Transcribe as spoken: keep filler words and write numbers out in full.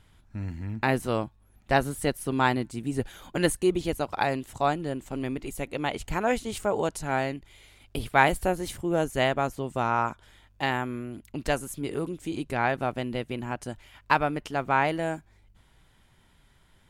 Mhm. Also, das ist jetzt so meine Devise. Und das gebe ich jetzt auch allen Freundinnen von mir mit. Ich sage immer, ich kann euch nicht verurteilen. Ich weiß, dass ich früher selber so war. Ähm, und dass es mir irgendwie egal war, wenn der wen hatte. Aber mittlerweile